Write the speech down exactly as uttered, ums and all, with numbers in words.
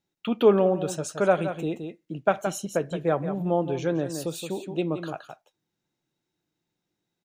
Tout au long de sa scolarité, il participe à divers mouvements de jeunesse sociaux-démocrates.